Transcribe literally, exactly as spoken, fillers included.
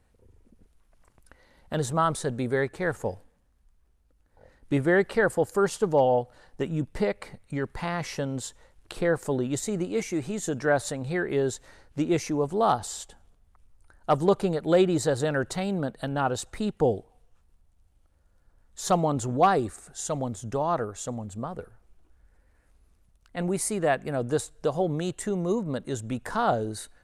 And his mom said, be very careful. Be very careful, first of all, that you pick your passions carefully. You see, the issue he's addressing here is the issue of lust, of looking at ladies as entertainment and not as people. Someone's wife, someone's daughter, someone's mother. And we see that, you know, this the whole Me Too movement is because